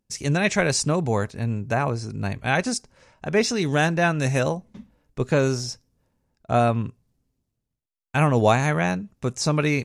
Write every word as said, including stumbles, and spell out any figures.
And then I tried a snowboard, and that was a nightmare. I just, I basically ran down the hill because, um, I don't know why I ran, but somebody